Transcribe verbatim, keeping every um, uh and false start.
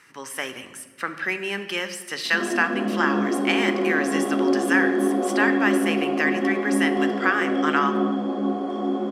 Savings. From premium gifts to show-stopping flowers and irresistible desserts, start by saving thirty-three percent with Prime on all